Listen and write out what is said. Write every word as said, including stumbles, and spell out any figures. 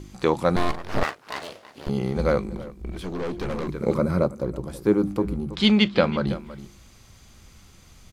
ってお金になんか食料行ってなんかお金払ったりとかしてる時に金利ってあんまり